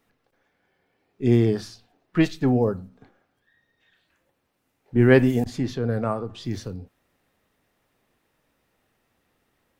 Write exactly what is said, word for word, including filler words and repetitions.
is preach the word. Be ready in season and out of season.